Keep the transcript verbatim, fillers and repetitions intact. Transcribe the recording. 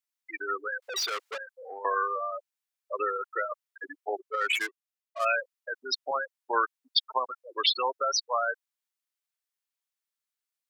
either land this airplane or uh, other aircraft, maybe pull the parachute. Uh, at this point, we're confirming that we're still classified.